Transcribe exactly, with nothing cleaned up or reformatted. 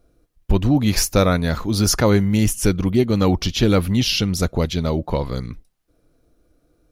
Po długich staraniach uzyskałem miejsce drugiego nauczyciela w niższym zakładzie naukowym.